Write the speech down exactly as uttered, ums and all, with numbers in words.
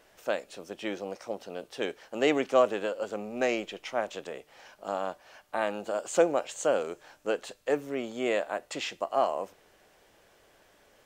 effect of the Jews on the continent too, and they regarded it as a major tragedy, uh, and uh, so much so that every year at Tisha B'Av,